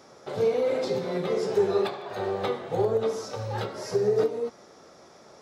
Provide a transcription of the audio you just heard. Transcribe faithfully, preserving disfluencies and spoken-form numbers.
Can't you hear this little voice say